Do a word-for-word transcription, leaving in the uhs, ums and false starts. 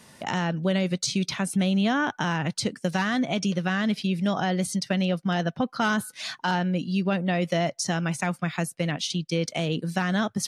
Um, went over to Tasmania. Uh, I took the van, Eddie the van. If you've not uh, listened to any of my other podcasts, um, you won't know that uh, myself, my husband actually did a van up